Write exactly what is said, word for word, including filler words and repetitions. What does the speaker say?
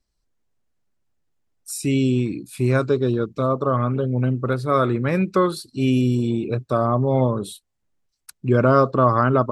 Sí, fíjate que yo estaba trabajando en una empresa de alimentos y estábamos, yo era trabajar en la